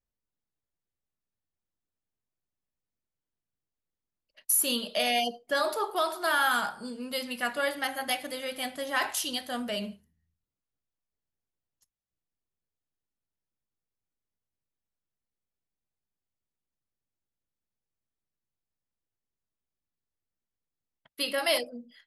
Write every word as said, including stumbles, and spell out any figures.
Sim, é, tanto quanto na, em dois mil e quatorze, mas na década de oitenta já tinha também. Fica mesmo.